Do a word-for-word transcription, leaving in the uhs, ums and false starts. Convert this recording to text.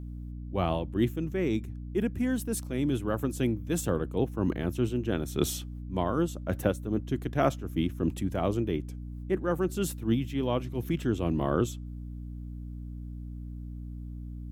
While brief and vague, it appears this claim is referencing this article from Answers in Genesis, Mars, A Testament to Catastrophe from two thousand eight. It references three geological features on Mars,